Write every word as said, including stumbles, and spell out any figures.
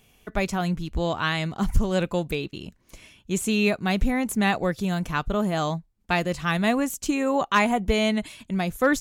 by telling people I'm a political baby. You see, my parents met working on Capitol Hill. By the time I was two, I had been in my first